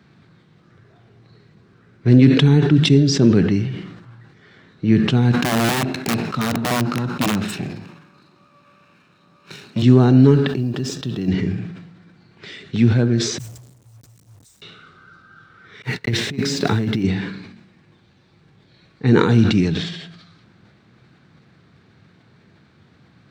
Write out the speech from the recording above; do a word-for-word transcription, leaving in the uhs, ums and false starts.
When you try to change somebody, you try to make a carbon copy of him. You are not interested in him. You have a, a fixed idea, an ideal.